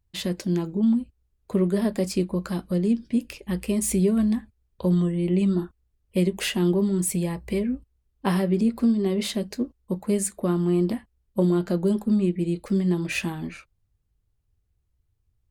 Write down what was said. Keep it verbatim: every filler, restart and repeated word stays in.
ashatu na gumwe kuruga aha kakiiko ka Olympic ak'ensi yoona omuri Lima erikushangwa omunsi ya Peru aha abiri ikumi na bishatu okwezi kwa mwenda omwaka gw'enkumi ibiri ikumi na mushanju.